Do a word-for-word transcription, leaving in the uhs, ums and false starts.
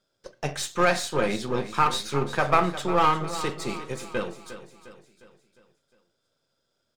Expressways will pass through Cabanatuan City if built.